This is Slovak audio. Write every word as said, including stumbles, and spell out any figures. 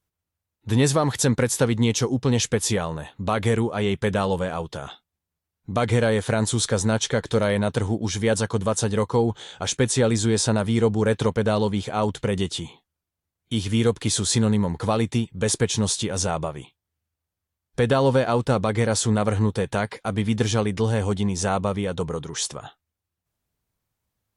Dnes vám chcem predstaviť niečo úplne špeciálne, Bagheru a jej pedálové autá. Baghera je francúzska značka, ktorá je na trhu už viac ako dvadsať rokov a špecializuje sa na výrobu retropedálových aut pre deti. Ich výrobky sú synonymom kvality, bezpečnosti a zábavy. Pedálové autá Baghera sú navrhnuté tak, aby vydržali dlhé hodiny zábavy a dobrodružstva.